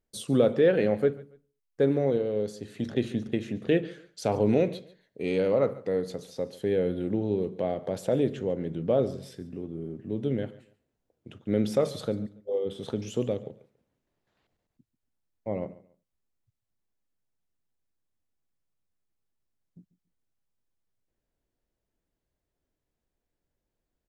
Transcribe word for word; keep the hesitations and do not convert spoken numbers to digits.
sous la terre et en fait, tellement euh, c'est filtré, filtré, filtré, ça remonte et euh, voilà, t'as- ça, ça te fait euh, de l'eau euh, pas, pas salée, tu vois, mais de base, c'est de l'eau de, de l'eau de mer. Donc même ça, ce serait, euh, ce serait du soda, quoi. Voilà.